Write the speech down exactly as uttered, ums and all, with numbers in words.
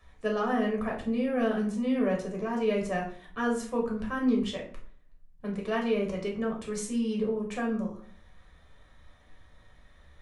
The lion crept nearer and nearer to the gladiator, as for companionship, and the gladiator did not recede or tremble.